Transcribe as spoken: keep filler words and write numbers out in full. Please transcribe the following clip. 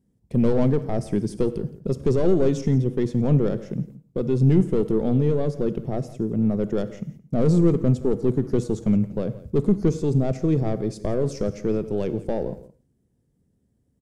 can no longer pass through this filter. That's because all the light streams are facing one direction, but this new filter only allows light to pass through in another direction. Now this is where the principle of liquid crystals come into play. Liquid crystals naturally have a spiral structure that the light will follow.